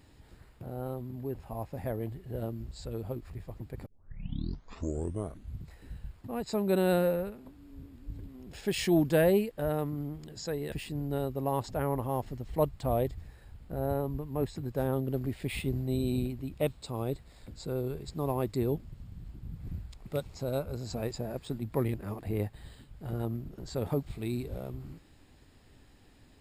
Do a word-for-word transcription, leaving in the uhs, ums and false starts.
um, with half a herring, um, so hopefully if I can pick up. Try that. Right, so I'm going to fish all day, um, say fishing uh, the last hour and a half of the flood tide, um, but most of the day I'm going to be fishing the, the ebb tide, so it's not ideal. But uh, as I say, it's absolutely brilliant out here, um, so hopefully um,